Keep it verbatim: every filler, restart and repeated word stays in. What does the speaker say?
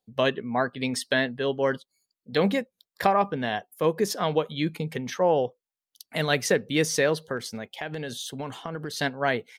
budget, marketing spent, billboards. Don't get caught up in that. Focus on what you can control. And like I said, be a salesperson. Like Kevin is one hundred percent right.